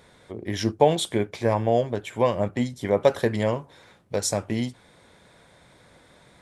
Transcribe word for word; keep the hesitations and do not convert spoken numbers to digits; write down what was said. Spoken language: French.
Et je pense que clairement, bah, tu vois, un pays qui va pas très bien, bah, c'est un pays